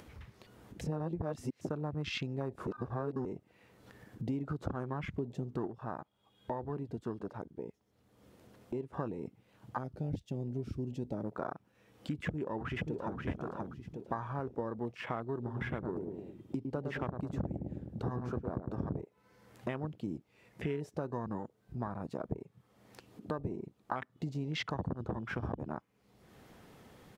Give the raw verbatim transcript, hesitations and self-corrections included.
Sir Ali ফার্সি সাল্লামের সিংহায় ভয় দিয়ে দীর্ঘ ছয় মাস পর্যন্ত উহা অবরিত চলতে থাকবে। এর ফলে আকাশ, চন্দ্র, সূর্য, তারকা কিছুই অবশিষ্ট অবশিষ্ট অবশিষ্ট পাহাড়, পর্বত, সাগর, মহাসাগর ইত্যাদি সবকিছুই ধ্বংসপ্রাপ্ত হবে, এমনকি ফেরেশতাগণও মারা যাবে। তবে আটটি জিনিস কখনো ধ্বংস হবে না।